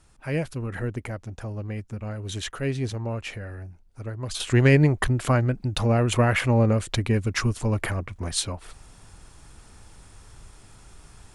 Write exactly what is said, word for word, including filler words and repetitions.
I afterward heard the captain tell the mate that I was as crazy as a March hare, and that I must remain in confinement until I was rational enough to give a truthful account of myself.